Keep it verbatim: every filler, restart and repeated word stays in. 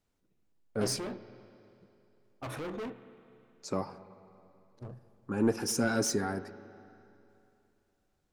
اسيا. آسيا. أفريقيا. صح. مع ان تحسها اسيا عادي.